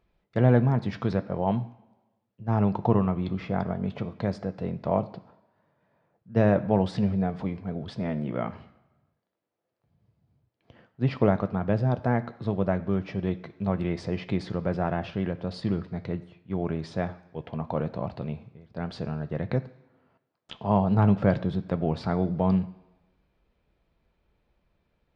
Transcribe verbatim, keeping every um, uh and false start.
Jelenleg március közepe van, nálunk a koronavírus járvány még csak a kezdetein tart, de valószínű, hogy nem fogjuk megúszni ennyivel. Az iskolákat már bezárták, az óvodák, bölcsődők nagy része is készül a bezárásra, illetve a szülőknek egy jó része otthon akarja tartani értelemszerűen a gyereket. A nálunk fertőzöttebb országokban